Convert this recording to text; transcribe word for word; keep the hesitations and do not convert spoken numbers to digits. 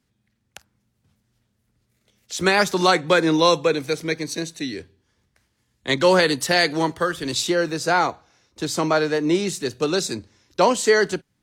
Smash the like button and love button if that's making sense to you. And go ahead and tag one person and share this out to somebody that needs this. But listen, don't share it to